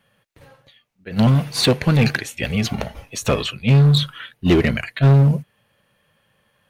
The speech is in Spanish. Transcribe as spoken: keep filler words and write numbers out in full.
Benoit se opone al cristianismo, Estados Unidos, libre mercado.